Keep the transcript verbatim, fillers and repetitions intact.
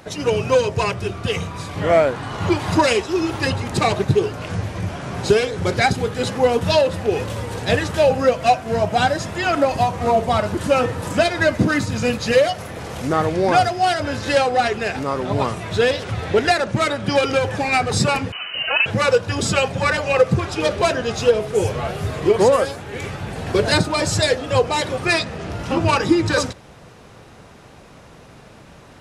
But you don't know about them things. Right. You crazy. Who you think you talking to? See? But that's what this world goes for. And there's no real uproar about it. Still no uproar about it because none of them priests is in jail. Not a one. Not a one of them is in jail right now. Not a one. See? But let a brother do a little crime or something. Brother do something, boy, they want to put you up under the jail for it. Right. You know what I'm saying? But that's why I said, you know, Michael Vick, he wanted, he just